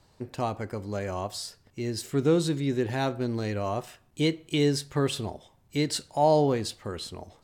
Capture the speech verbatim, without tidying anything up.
topic of layoffs is, for those of you that have been laid off, it is personal. It's always personal.